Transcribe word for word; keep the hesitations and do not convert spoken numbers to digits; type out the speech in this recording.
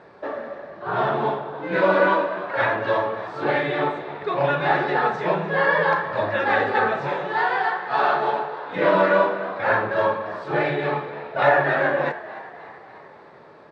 Amo, lloro, canto, sueño, con claveles de pasión, con claveles de pasión. Amo, lloro, canto, sueño, para